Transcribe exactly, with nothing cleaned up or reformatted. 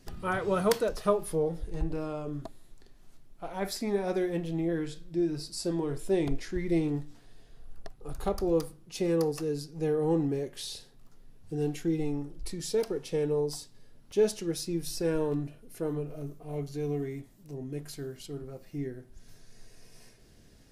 All right, well, I hope that's helpful. And um, I've seen other engineers do this similar thing, treating a couple of channels as their own mix and then treating two separate channels just to receive sound from an, an auxiliary little mixer sort of up here.